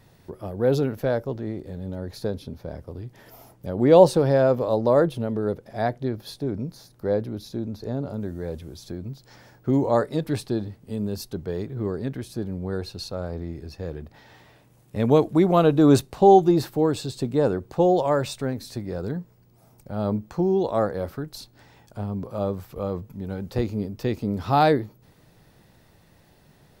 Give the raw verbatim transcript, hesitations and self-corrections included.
uh, resident faculty and in our extension faculty. Now, we also have a large number of active students, graduate students and undergraduate students, who are interested in this debate, who are interested in where society is headed. And what we want to do is pull these forces together, pull our strengths together, um, pool our efforts um, of, of, you know, taking, taking high